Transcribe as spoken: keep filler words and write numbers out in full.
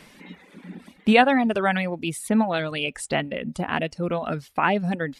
The other end of the runway will be similarly extended to add a total of five hundred